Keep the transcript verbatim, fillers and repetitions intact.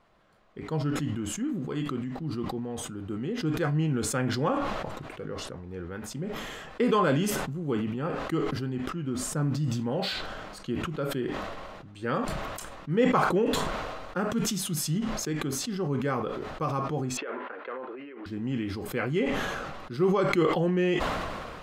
Et quand je clique dessus, vous voyez que du coup, je commence le deux mai, je termine le cinq juin, alors que tout à l'heure, je terminais le vingt-six mai. Et dans la liste, vous voyez bien que je n'ai plus de samedi, dimanche, ce qui est tout à fait bien. Mais par contre, un petit souci, c'est que si je regarde par rapport ici à un calendrier où j'ai mis les jours fériés, je vois qu'en mai,